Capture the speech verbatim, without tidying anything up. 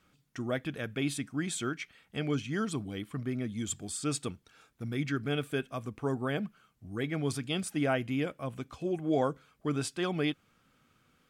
directed at basic research and was years away from being a usable system. The major benefit of the program, Reagan was against the idea of the Cold War, where the stalemate